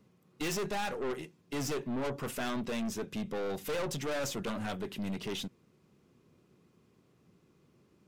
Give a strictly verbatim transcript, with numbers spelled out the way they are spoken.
is it that, or is it more profound things that people fail to address or don't have the communication?